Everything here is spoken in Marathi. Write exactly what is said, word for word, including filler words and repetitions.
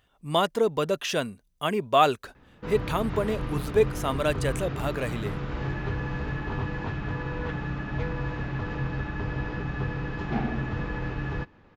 मात्र बदक्षन आणि बाल्ख हे ठामपणे उझबेक साम्राज्याचा भाग राहिले.